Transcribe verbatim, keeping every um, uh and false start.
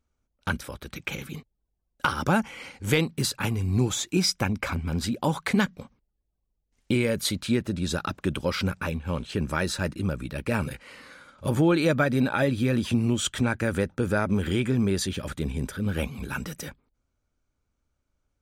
antwortete Kelvin. »Aber wenn es eine Nuss ist, dann kann man sie auch knacken.« Er zitierte diese abgedroschene Einhörnchenweisheit immer wieder gerne, obwohl er bei den alljährlichen Nussknacker-Wettbewerben regelmäßig auf den hinteren Rängen landete.